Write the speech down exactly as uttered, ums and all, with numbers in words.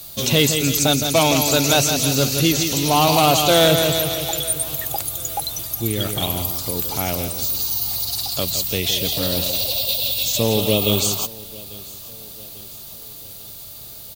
Taste and sent phones and messages of peace from long lost Earth. We are all co-pilots of Spaceship Earth. Soul Brothers.